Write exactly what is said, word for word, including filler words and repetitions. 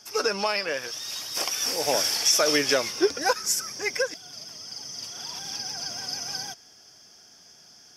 Look at that mine there. Oh, sideways jump. Yes.